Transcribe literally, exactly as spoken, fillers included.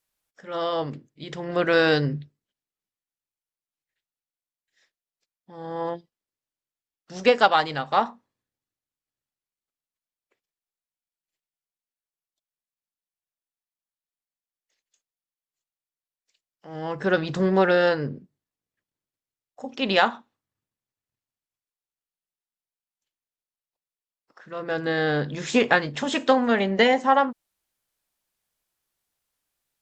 그럼 이 동물은 어, 무게가 많이 나가? 어, 그럼 이 동물은 코끼리야? 그러면은 육식 아니 초식 동물인데 사람